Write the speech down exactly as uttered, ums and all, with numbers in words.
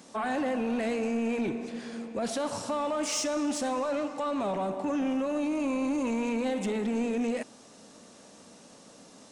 على الليل وسخر الشمس والقمر كل يجري